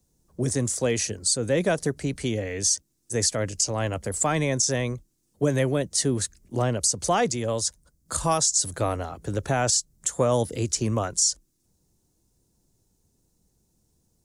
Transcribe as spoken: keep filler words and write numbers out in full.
with inflation. So they got their P P As. They started to line up their financing. When they went to line up supply deals, costs have gone up in the past twelve, eighteen months.